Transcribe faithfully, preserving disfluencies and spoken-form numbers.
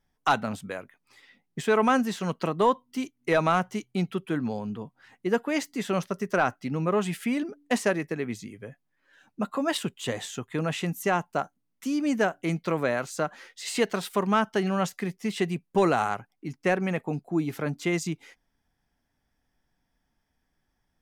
Adamsberg. I suoi romanzi sono tradotti e amati in tutto il mondo e da questi sono stati tratti numerosi film e serie televisive. Ma com'è successo che una scienziata timida e introversa si sia trasformata in una scrittrice di polar, il termine con cui i francesi